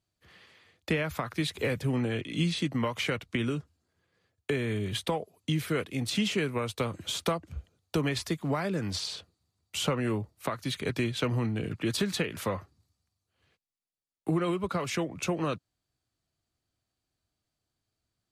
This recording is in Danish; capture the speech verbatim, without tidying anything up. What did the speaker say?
det er faktisk, at hun øh, i sit mugshot-billede øh, står iført en t-shirt, hvor der står Stop Domestic Violence, som jo faktisk er det, som hun øh, bliver tiltalt for. Hun er ude på kaution to hundrede